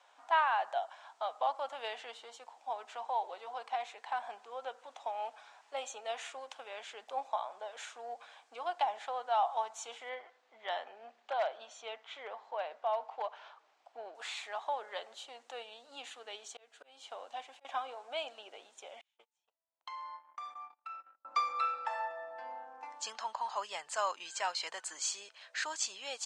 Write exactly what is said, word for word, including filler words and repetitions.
大的，呃，包括特别是学习箜篌之后，我就会开始看很多的不同类型的书，特别是敦煌的书，你就会感受到哦，其实人的一些智慧，包括古时候人去对于艺术的一些追求，它是非常有魅力的一件事情。精通箜篌演奏与教学的子熙说起乐器